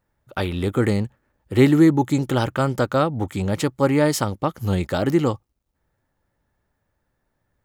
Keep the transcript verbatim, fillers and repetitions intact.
आयिल्लेकडेन railway booking क्लार्कान ताका बुकिंगाचे पर्याय सांगपाक न्हयकार दिलो.